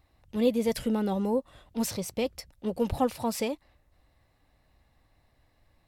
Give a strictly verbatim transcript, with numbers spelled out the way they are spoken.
On est des êtres humains normaux, on se respecte, on comprend le français.